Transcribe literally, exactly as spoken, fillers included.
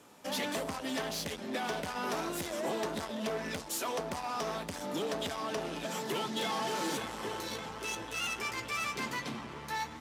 Shake your body and shake that ass. Oh girl, you look so bad. Go girl, go girl.